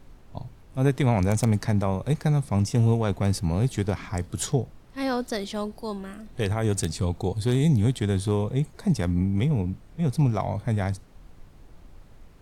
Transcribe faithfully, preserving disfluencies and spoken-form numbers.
哦，那在订房网站上面看到，哎，看到房间或外观什么，会觉得还不错。它有整修过吗？对，它有整修过，所以你会觉得说，哎，看起来没有没有这么老，看起来